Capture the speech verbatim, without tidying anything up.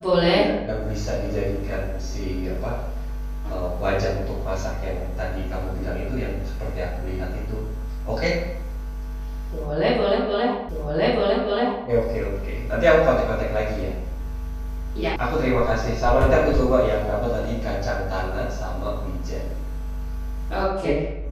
Boleh. Yang bisa dijadikan si apa uh, wajan untuk masak yang tadi kamu bilang itu yang seperti aku lihat itu, oke? Okay? Boleh, boleh, boleh, boleh, boleh, boleh. Oke, oke, oke. Nanti aku kontak-kontak lagi ya. Iya. Aku terima kasih. Sama nanti aku coba yang apa tadi kacang tanah sama wijen. Oke. Okay.